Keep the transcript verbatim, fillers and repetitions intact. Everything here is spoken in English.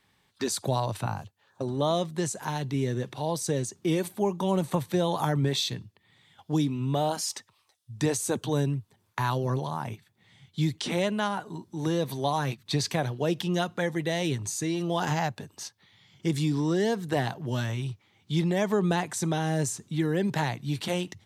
disqualified. I love this idea that Paul says, if we're going to fulfill our mission, we must discipline our life. You cannot live life just kind of waking up every day and seeing what happens. If you live that way, you never maximize your impact. You can't